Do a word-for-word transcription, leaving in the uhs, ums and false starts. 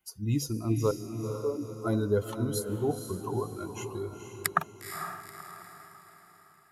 ließen an seinen Ufern eine der frühesten Hochkulturen entstehen.